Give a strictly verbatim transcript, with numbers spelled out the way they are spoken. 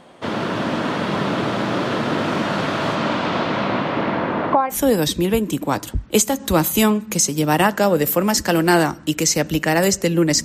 Marzo de dos mil veinticuatro. Esta actuación, que se llevará a cabo de forma escalonada y que se aplicará desde el lunes